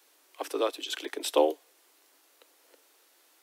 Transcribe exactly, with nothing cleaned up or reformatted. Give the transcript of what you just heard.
After that, you just click install.